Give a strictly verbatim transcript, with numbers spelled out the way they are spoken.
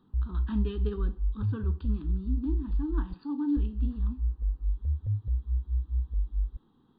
uh, and they, they were also looking at me. Then I somehow I saw one lady, you know,